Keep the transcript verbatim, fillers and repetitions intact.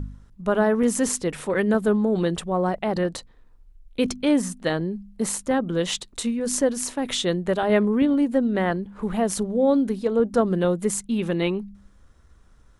But I resisted for another moment while I added, "It is, then, established to your satisfaction that I am really the man who has worn the yellow domino this evening?"